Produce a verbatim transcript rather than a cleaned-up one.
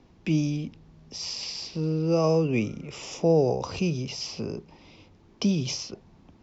be sorry for his death.